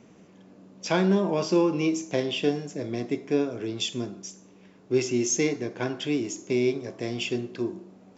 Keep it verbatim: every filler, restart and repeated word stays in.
China also needs pensions and medical arrangements which he said the country is paying attention to